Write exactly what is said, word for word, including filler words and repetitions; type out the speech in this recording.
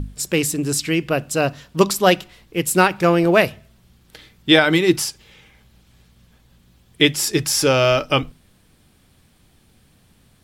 space industry, but uh, looks like it's not going away. Yeah, I mean, it's it's it's uh, um,